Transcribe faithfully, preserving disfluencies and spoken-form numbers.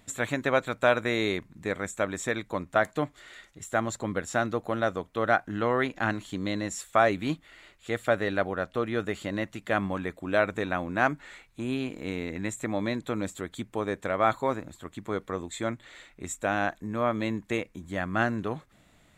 Nuestra gente va a tratar de, de restablecer el contacto. Estamos conversando con la doctora Lori Ann Jiménez Faibi, jefa del Laboratorio de Genética Molecular de la UNAM, y eh, en este momento nuestro equipo de trabajo, nuestro equipo de producción está nuevamente llamando